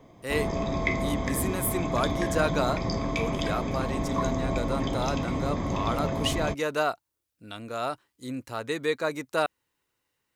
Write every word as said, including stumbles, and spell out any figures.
ಏ ಈ ಬಿಸಿನೆಸ್ಸಿನ್ ಬಾಡ್ಗಿ ಜಾಗ ದೊಡ್ ವ್ಯಾಪಾರಿ ಜಿಲ್ಲಾನ್ಯಾಗ್ ಅದಂತ ನಂಗ ಭಾಳ ಖುಷಿ ಆಗ್ಯಾದ. ನಂಗ ಇಂಥಾದೇ ಬೇಕಾಗಿತ್ತ.